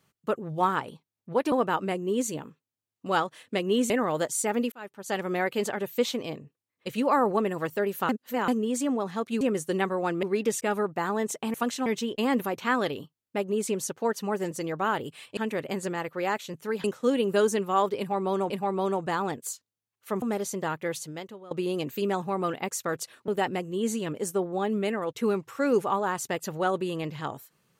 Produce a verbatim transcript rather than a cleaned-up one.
But why? What do you know about magnesium? Well, magnesium is a mineral that seventy-five percent of Americans are deficient in. If you are a woman over thirty-five, magnesium will help you. Magnesium is the number one to rediscover balance and functional energy and vitality. Magnesium supports more than in your body, one hundred enzymatic reactions, three including those involved in hormonal in hormonal balance. From medicine doctors to mental well-being and female hormone experts know that magnesium is the one mineral to improve all aspects of well-being and health.